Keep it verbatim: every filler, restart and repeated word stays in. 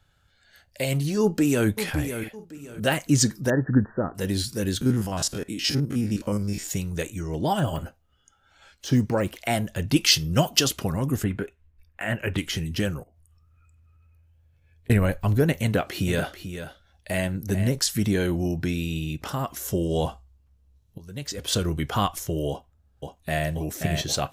And you'll be okay. You'll be okay. That is a, that is a good start. That is that is good advice, but it shouldn't be the only thing that you rely on to break an addiction, not just pornography, but an addiction in general. Anyway, I'm going to end up here, here, and the and next video will be part four. Well, the next episode will be part four, and we'll finish and, this up